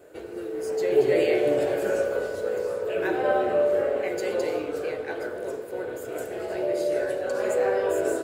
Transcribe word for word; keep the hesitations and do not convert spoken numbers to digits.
lose J J. And J J is here. I look forward to seeing him play this year. He's out.